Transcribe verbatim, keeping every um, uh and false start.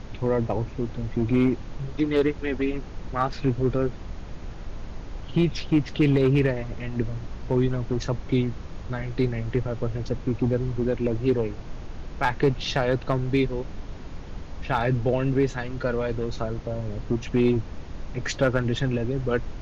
थोड़ा डाउटफुल था, क्योंकि इंजीनियरिंग में भी मास रिक्रूटर खींच खींच के ले ही रहे हैं एंड में, कोई ना कोई सबकी नाइंटी नाइंटी फाइव परसेंट सबकी किधर न किधर लग ही रही। पैकेज शायद कम भी हो, शायद बॉन्ड भी साइन करवाए दो साल का, कुछ भी एक्स्ट्रा कंडीशन लगे, बट